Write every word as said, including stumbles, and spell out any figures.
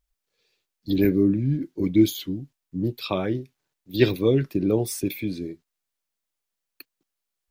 Il évolue au-dessous, mitraille, virevolte et lance ses fusées.